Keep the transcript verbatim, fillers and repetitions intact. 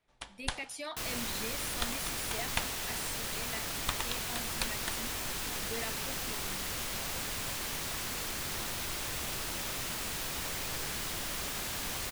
Des cations M G sont nécessaires pour assurer l'activité enzymatique de la protéine.